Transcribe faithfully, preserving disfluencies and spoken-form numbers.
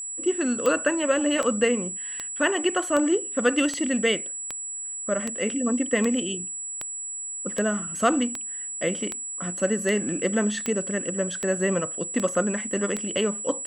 انتي في الاوضه التانية بقى اللي هي قدامي. فانا جيت اصلي فبدي وشي للباب، فراحت قالت لي هو انتي بتعملي ايه؟ قلت لها هصلي. قالت لي هتصلي ازاي؟ القبله مش كده. قلت لها القبله مش كده ازاي؟ ما انا في اوضتي بصلي ناحيه الباب. قالت لي ايوه في اوضتك